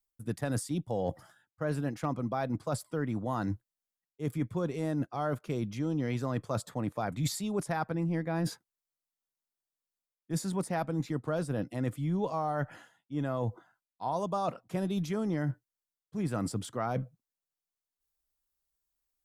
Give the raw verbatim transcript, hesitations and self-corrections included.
the Tennessee poll, President Trump and Biden plus thirty-one. If you put in R F K Junior, he's only plus twenty-five. Do you see what's happening here, guys? This is what's happening to your president. And if you are, you know, all about Kennedy Junior, please unsubscribe.